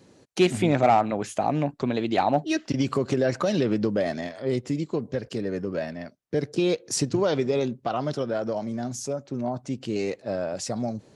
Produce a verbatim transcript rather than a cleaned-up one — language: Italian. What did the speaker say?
Che fine faranno quest'anno? Come le vediamo? Io ti dico che le altcoin le vedo bene, e ti dico perché le vedo bene. Perché se tu vai a vedere il parametro della dominance, tu noti che eh, siamo